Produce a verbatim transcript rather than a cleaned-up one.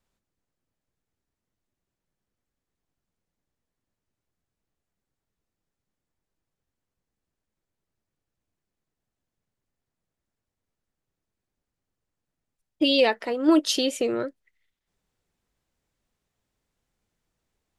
Sí, acá hay muchísimo.